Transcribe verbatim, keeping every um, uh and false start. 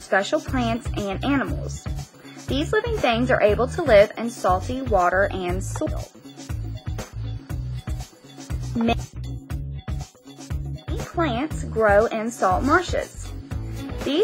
special plants and animals. These living things are able to live in salty water and soil. Many plants grow in salt marshes.